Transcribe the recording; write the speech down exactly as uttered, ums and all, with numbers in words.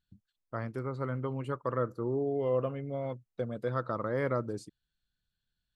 La gente está saliendo mucho a correr. Tú ahora mismo te metes a carreras de